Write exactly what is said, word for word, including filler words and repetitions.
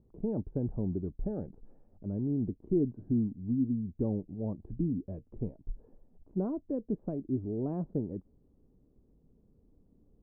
camp sent home to their parents. And I mean the kids who really don't want to be at camp. It's not that the site is laughing at